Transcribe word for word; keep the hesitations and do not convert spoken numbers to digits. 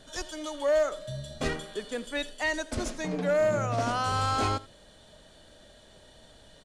It's in the world. It can fit any twisting girl. Ah.